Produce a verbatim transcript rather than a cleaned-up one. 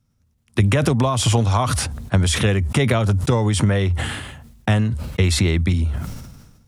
De Ghetto Blaster stond hard en we schreden Kick Out the Tories mee en A C A B.